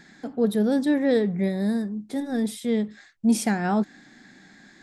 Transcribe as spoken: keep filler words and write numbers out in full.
我觉得就是人真的是你想要。